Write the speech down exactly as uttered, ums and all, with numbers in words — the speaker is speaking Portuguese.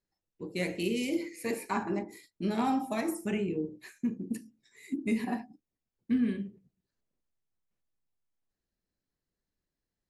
Porque aqui, você sabe, né? Não faz frio. Hum,